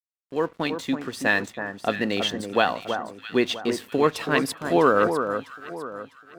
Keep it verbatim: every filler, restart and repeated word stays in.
four point two percent of the nation's wealth, which is four times poorer